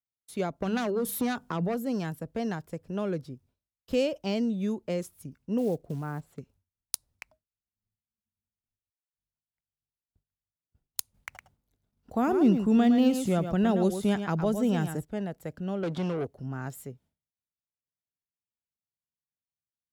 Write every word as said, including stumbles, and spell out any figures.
suapɔn a wosua Abɔdze Nyansapɛ na Technology K N U S T no wɔ Kumasi. Kwame Nkrumah ne suapɔn a wosua Abɔdze Nyansapɛ na Technology no wɔ Kumasi.